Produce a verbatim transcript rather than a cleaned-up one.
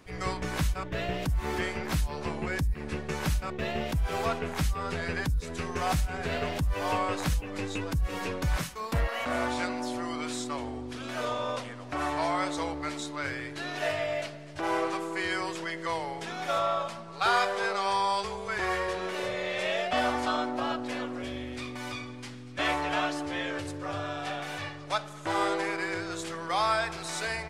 all the way. What fun it is to ride a horse-open sleigh. Dashing through the snow in a horse-open sleigh. O'er the fields we go, laughing all the way. Bells on bobtail ring, making our spirits bright. What fun it is to ride and sing